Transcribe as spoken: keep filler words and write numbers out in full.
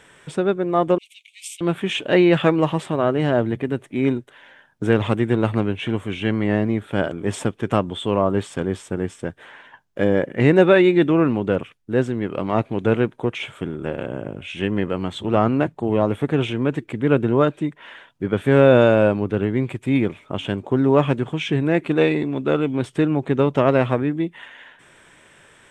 بسبب ان عضلاتك لسه ما فيش اي حمل حصل عليها قبل كده تقيل زي الحديد اللي احنا بنشيله في الجيم يعني، فلسه بتتعب بسرعة لسه لسه لسه. آه، هنا بقى يجي دور المدرب. لازم يبقى معاك مدرب كوتش في ال- آه، الجيم يبقى مسؤول عنك. وعلى فكرة الجيمات الكبيرة دلوقتي بيبقى فيها مدربين كتير، عشان كل واحد يخش هناك يلاقي مدرب مستلمه كده، وتعالى يا حبيبي